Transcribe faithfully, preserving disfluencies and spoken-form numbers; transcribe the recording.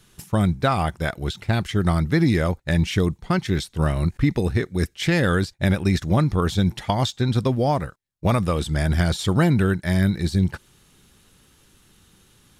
front dock that was captured on video and showed punches thrown, people hit with chairs, and at least one person tossed into the water. One of those men has surrendered and is in